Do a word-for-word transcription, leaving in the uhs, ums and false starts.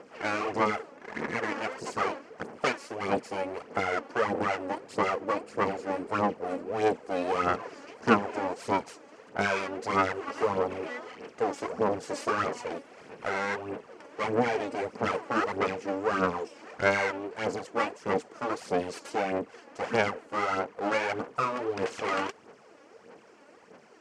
and uh, you don't have to say a fascinating uh, programme that uh, Waitrose are involved with, with the uh, How Dorset and um, Dorset Horn Society. Um, they really do play quite a major role um, as it's Waitrose policies to, to have uh, Liam only to